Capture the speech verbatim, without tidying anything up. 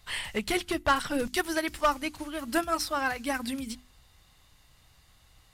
euh, quelque part, euh, que vous allez pouvoir découvrir demain soir à la Gare du Midi.